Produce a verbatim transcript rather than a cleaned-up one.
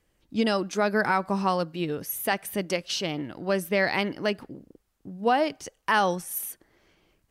you know, drug or alcohol abuse, sex addiction? Was there, and like, what else